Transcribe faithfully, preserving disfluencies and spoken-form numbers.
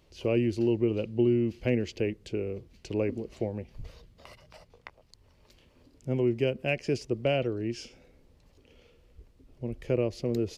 So I use a little bit of that blue painter's tape to, to label it for me. Now that we've got access to the batteries, I want to cut off some of this